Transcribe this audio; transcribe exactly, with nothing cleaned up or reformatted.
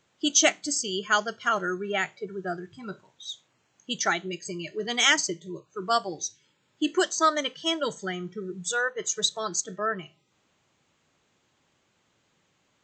He checked to see how the powder reacted with other chemicals. He tried mixing it with an acid to look for bubbles. He put some in a candle flame to observe its response to burning.